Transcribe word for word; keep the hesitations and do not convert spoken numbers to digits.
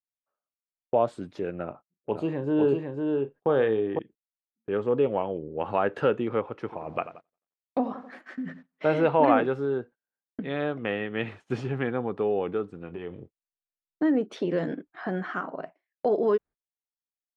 花时间啊。我之前是，我之前是会，比如说练完舞，我还特地会去滑板。哦。但是后来就是因为没没时间没那么多，我就只能练舞。那你体能很好哎、欸，我我